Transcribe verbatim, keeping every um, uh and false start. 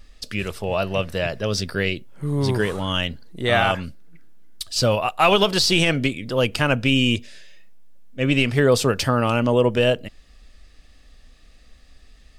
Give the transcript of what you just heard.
It's beautiful. I loved that. That was a great, it was a great line. Yeah. Um, so I, I would love to see him be like, kind of be, maybe the Imperials sort of turn on him a little bit.